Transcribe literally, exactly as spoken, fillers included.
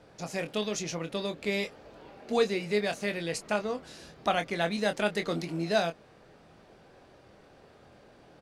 Hacer todos y sobre todo qué puede y debe hacer el Estado para que la vida trate con dignidad